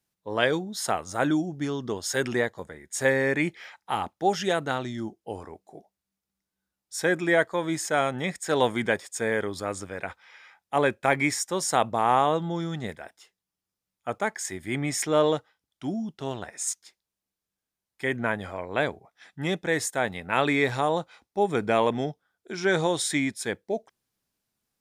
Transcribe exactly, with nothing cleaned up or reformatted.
Lev sa zaľúbil do sedliakovej céry a požiadal ju o ruku. Sedliakovi sa nechcelo vydať céru za zvera, ale takisto sa bál mu ju nedať. A tak si vymyslel túto lesť. Keď na ňo lev neprestajne naliehal, povedal mu, že ho síce pok